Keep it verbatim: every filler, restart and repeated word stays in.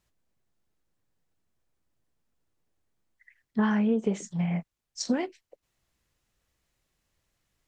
ああ、いいですね。それ、